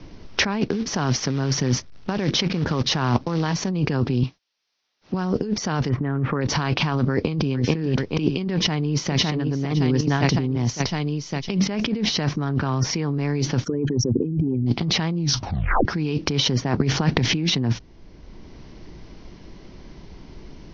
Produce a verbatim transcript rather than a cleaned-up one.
Try Ubsav samosas, butter chicken kulcha, or lasani gobi. While Ubsav is known for its high-caliber Indian food, the Indo-Chinese section of the menu is not to be missed. Executive Chef Mangal Seal marries the flavors of Indian and Chinese to create dishes that reflect a fusion of